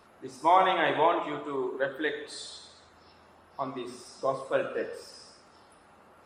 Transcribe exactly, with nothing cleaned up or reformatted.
This morning I want you to reflect on this gospel text.